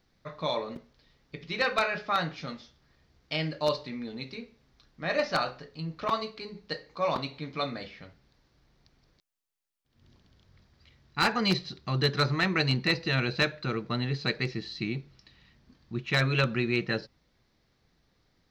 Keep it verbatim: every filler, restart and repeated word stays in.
colon, epithelial barrier functions and host immunity may result in chronic in colonic inflammation. Agonists of the transmembrane intestinal receptor guanylyl cyclase C, which I will abbreviate as